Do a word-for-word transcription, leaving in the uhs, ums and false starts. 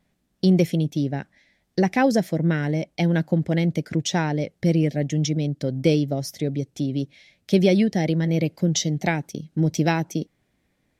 In definitiva, la causa formale è una componente cruciale per il raggiungimento dei vostri obiettivi, che vi aiuta a rimanere concentrati, motivati